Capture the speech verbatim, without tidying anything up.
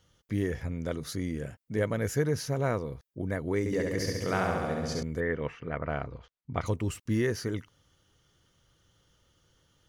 Pies Andalucía, de amaneceres salados, una huella que se clava en senderos labrados. Bajo tus pies el